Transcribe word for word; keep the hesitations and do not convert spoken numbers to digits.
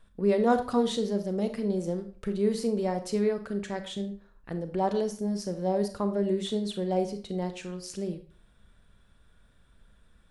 We are not conscious of the mechanism producing the arterial contraction and the bloodlessness of those convolutions related to natural sleep.